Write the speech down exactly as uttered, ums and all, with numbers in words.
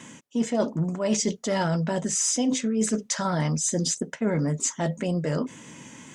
He felt weighted down by the centuries of time since the pyramids had been built.